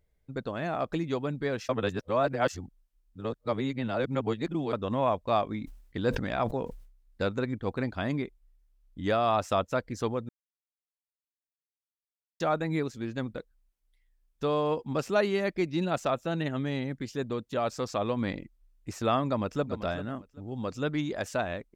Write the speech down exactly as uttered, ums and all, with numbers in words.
پہ تو ہیں عقلی جوبن پہ اور شب رجسٹرات عاشم درست کا بھی کہ نارے اپنا بوجھ گرو ہوا دونوں آپ کا ابھی قلت میں آپ کو در در کی ٹھوکریں کھائیں گے یا اساتذہ کی صحبت چاہ دیں گے اس وزڈم تک. تو مسئلہ یہ ہے کہ جن اساتذہ نے ہمیں پچھلے دو چار سو سالوں میں اسلام کا مطلب بتایا نا, وہ مطلب ہی ایسا ہے